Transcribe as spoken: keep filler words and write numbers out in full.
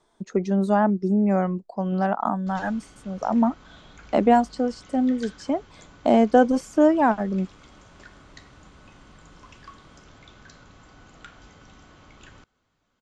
Çocuğunuz var mı bilmiyorum, bu konuları anlar mısınız ama e, biraz çalıştığımız için e, dadısı yardımcı